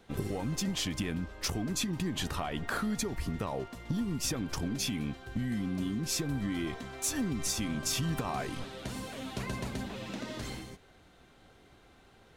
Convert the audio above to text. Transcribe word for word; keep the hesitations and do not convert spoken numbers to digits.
黄金时间，重庆电视台科教频道印象重庆与您相约，敬请期待。